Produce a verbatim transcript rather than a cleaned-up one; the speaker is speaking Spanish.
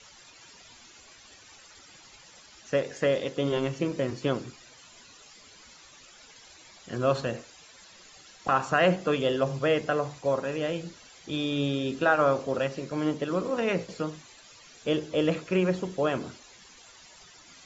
Se, se tenían esa intención. Entonces, pasa esto y él los veta, los corre de ahí. Y claro, ocurre cinco minutos. Luego de eso, él, él escribe su poema.